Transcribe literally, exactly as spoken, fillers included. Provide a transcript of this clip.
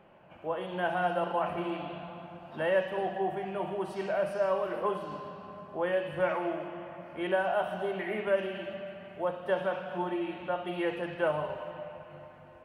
وإن هذا الرحيل ليترك في النفوس الأسى والحزن ويدفع إلى أخذ العبر والتفكر بقية الدهر.